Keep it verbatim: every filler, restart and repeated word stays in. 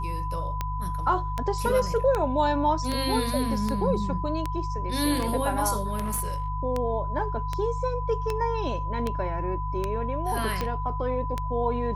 いうとなんかあ私それすごい思います。日本人ってすごい職人気質ですよね。思います思います。こうなんか金銭的な何かやるっていうよりもどちらかというとこういう